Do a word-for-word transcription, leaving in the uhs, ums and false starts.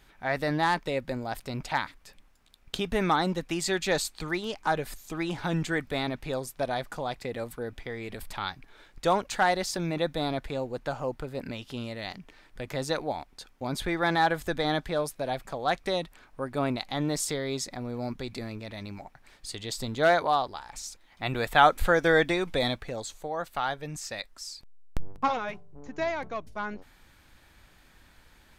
Other than that, they have been left intact. Keep in mind that these are just three out of three hundred ban appeals that I've collected over a period of time. Don't try to submit a ban appeal with the hope of it making it in, because it won't. Once we run out of the ban appeals that I've collected, we're going to end this series and we won't be doing it anymore. So just enjoy it while it lasts. And without further ado, ban appeals four, five, and six. Hi, today I got banned.